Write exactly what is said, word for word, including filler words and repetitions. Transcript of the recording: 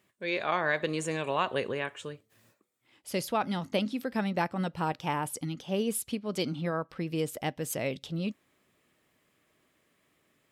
We are. I've been using it a lot lately, actually. So Swapnil, thank you for coming back on the podcast. And in case people didn't hear our previous episode, can you